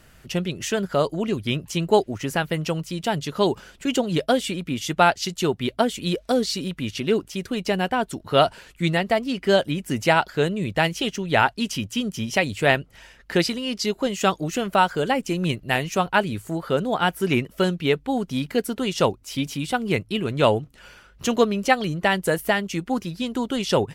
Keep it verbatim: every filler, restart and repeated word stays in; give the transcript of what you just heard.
陈炳顺和吴柳莹经过五十三分钟激战之后，最终以二十一比十八、十九比二十一、二十一比十六击退加拿大组合，与男单一哥李子嘉和女单谢淑雅一起晋级下一圈。可惜另一支混双吴顺发和赖洁敏、男双阿里夫和诺阿兹林分别不敌各自对手，齐齐上演一轮游。中国名将林丹则三局不敌印度对手，